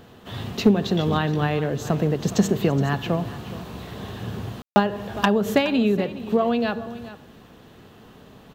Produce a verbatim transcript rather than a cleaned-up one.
too much in the limelight or something that just doesn't feel natural. But I will say to you that growing up